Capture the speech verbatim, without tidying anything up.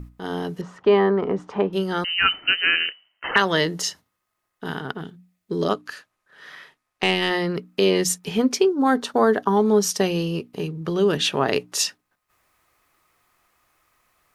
Uh, the skin is taking on a pallid uh, look and is hinting more toward almost a, a bluish white.